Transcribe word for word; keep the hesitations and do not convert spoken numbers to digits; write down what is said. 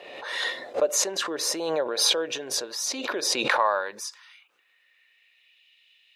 But since we're seeing a resurgence of secrecy cards,